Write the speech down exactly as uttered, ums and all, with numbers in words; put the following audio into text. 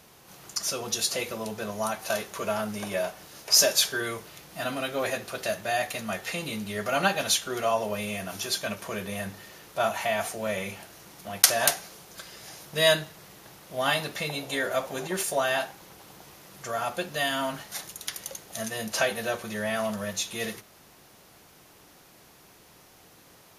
So we'll just take a little bit of Loctite, put on the uh, set screw, and I'm going to go ahead and put that back in my pinion gear, but I'm not going to screw it all the way in. I'm just going to put it in about halfway, like that. Then line the pinion gear up with your flat, drop it down, and then tighten it up with your Allen wrench. Get it